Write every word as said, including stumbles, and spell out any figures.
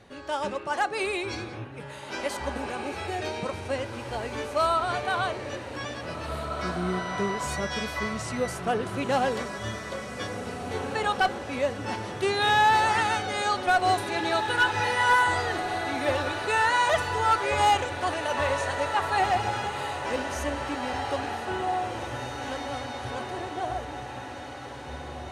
Para mí es como una mujer profética y fatal, pidiendo sacrificio hasta el final. Pero también tiene otra voz, tiene otra piel, y el gesto abierto de la mesa de café, el sentimiento mi flor, la mano fraternal.